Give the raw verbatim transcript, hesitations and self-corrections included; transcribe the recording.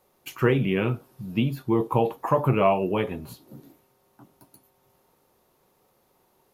In Australia, these were called crocodile wagons.